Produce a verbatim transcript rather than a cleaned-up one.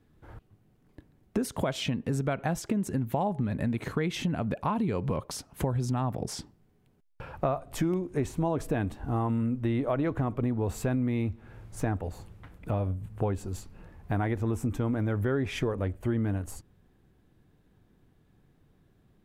This question is about Eskin's involvement in the creation of the audiobooks for his novels. Uh, to a small extent. Um, the audio company will send me samples of voices, and I get to listen to them, and they're very short, like three minutes.